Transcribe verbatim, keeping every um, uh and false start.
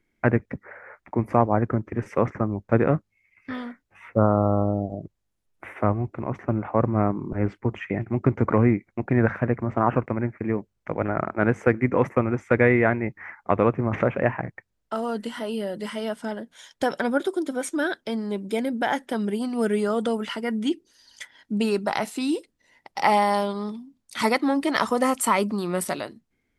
عليك، تكون صعبة عليك وانت لسه اصلا مبتدئة. مم. ف... فممكن اصلا الحوار ما ما يظبطش، يعني ممكن تكرهيه، ممكن يدخلك مثلا عشر تمارين في اليوم. طب انا انا لسه جديد اصلا ولسه جاي يعني، عضلاتي ما فيهاش اي حاجة. اه، دي حقيقة دي حقيقة فعلا. طب انا برضو كنت بسمع ان بجانب بقى التمرين والرياضة والحاجات دي بيبقى فيه آم، حاجات ممكن اخدها تساعدني مثلا.